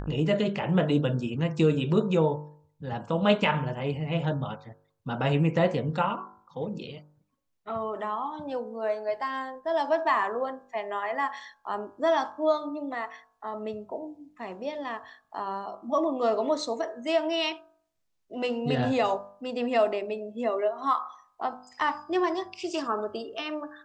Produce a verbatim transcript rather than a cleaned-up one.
nghĩ tới cái cảnh mà đi bệnh viện á, chưa gì bước vô làm tốn mấy trăm là thấy thấy hơi mệt rồi. Mà bảo hiểm y tế thì không có, khổ vậy. Ờ đó, nhiều người người ta rất là vất vả luôn, phải nói là um, rất là thương, nhưng mà uh, mình cũng phải biết là uh, mỗi một người có một số phận riêng ấy em. Mình mình Yeah. hiểu, mình tìm hiểu để mình hiểu được họ. Ờ, à nhưng mà nhá, khi chị hỏi một tí em